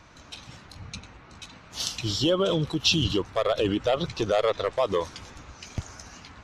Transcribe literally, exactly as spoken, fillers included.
Lleve un cuchillo para evitar quedar atrapado.